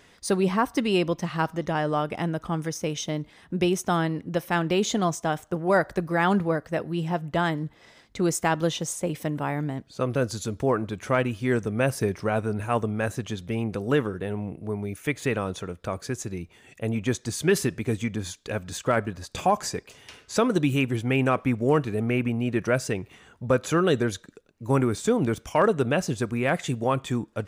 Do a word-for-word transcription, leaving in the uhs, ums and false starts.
So we have to be able to have the dialogue and the conversation based on the foundational stuff, the work, the groundwork that we have done to establish a safe environment. Sometimes it's important to try to hear the message rather than how the message is being delivered. And when we fixate on sort of toxicity and you just dismiss it because you just have described it as toxic, some of the behaviors may not be warranted and maybe need addressing, but certainly there's going to assume there's part of the message that we actually want to address